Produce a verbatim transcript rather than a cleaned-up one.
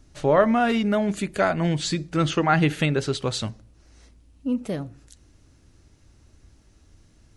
forma e não ficar, não se transformar refém dessa situação? Então,